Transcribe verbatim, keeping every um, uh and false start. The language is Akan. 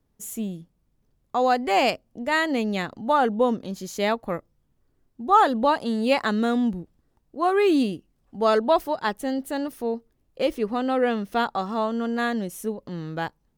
C. Ɔwɔ dɛ Ghana nya bɔɔlbɔm nhyehyɛe kor. Bɔɔlbɔ nyɛ amambu. Wɔreyi bɔɔlbɔfo atentenefo efi hɔ no remfa ɔhaw no n'anosiw mba.